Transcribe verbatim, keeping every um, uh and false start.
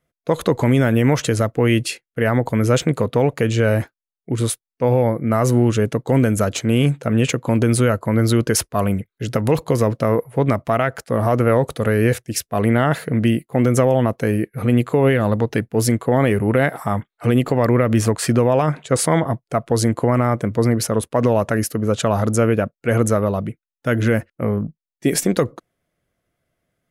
Tohto komína nemôžete zapojiť priamo kondenzačný kotol, keďže už z toho názvu, že je to kondenzačný, tam niečo kondenzuje a kondenzujú tie spaliny. Takže tá vlhkosť, tá vodná para, ktorá há dve ó, ktoré je v tých spalinách, by kondenzovalo na tej hliníkovej alebo tej pozinkovanej rúre a hliníková rúra by zoxidovala časom a tá pozinkovaná, ten pozink by sa rozpadol a takisto by začala hrdzavieť a prehrdzavela by. Takže s týmto